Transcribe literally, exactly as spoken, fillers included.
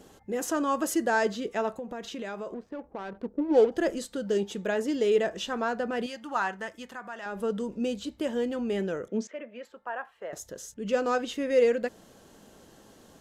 Nessa nova cidade, ela compartilhava o seu quarto com outra estudante brasileira chamada Maria Eduarda e trabalhava do Mediterranean Manor, um serviço para festas. No dia nove de fevereiro da